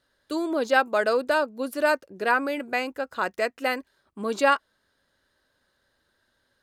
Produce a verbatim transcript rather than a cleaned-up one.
तूं म्हज्या बडौदा गुजरात ग्रामीण बँक खात्यांतल्यान म्हज्या